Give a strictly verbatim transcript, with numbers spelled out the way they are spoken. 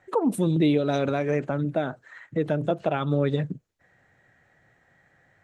confundido, la verdad, de tanta, de tanta tramoya.